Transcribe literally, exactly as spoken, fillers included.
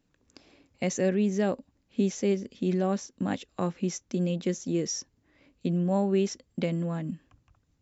as a result he says he lost much of his teenagers years in more ways than one